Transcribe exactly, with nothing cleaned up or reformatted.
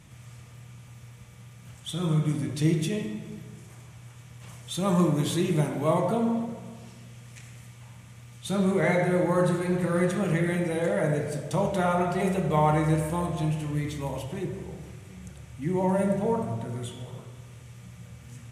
some who do the teaching, some who receive and welcome, some who add their words of encouragement here and there, and it's the totality of the body that functions to reach lost people. You are important to this world.